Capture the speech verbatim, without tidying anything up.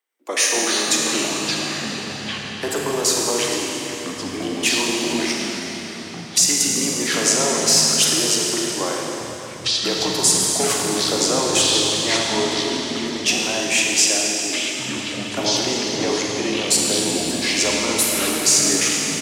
Пошел жить ночь. Это было освобождение. Мне ничего не нужно. Все эти дни мне казалось, что я заболеваю. Я кутался в кофту, и мне казалось, что у меня было начинающееся ангина. К тому времени я уже перенес ковид, за мной установили слежку.